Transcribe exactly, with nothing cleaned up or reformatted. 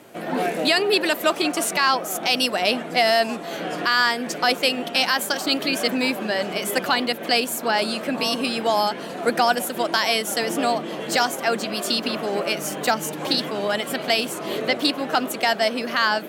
Young people are flocking to Scouts anyway, um, and I think it has such an inclusive movement. It's the kind of place where you can be who you are regardless of what that is. So it's not just L G B T people, it's just people, and it's a place that people come together who have